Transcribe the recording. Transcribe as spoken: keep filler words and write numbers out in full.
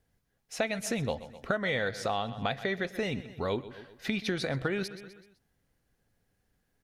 Second single, Premiere song My Favorite Thing, wrote, features and produced